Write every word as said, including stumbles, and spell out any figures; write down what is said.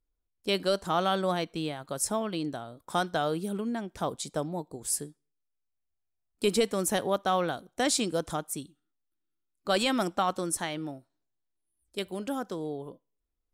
Chỉ có thọ lo luôn hay tiệt có sau lên đó con tàu giờ lúc năng thầu chỉ tàu mua cổ sư chỉ chơi tuần sai ô tàu là tất nhiên có thọ gì có những mảng to tuần sai mù chỉ cũng cho tụ